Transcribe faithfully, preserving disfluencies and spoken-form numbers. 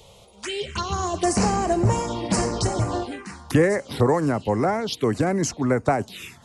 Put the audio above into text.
Και χρόνια πολλά στο Γιάννη Σκουλετάκη.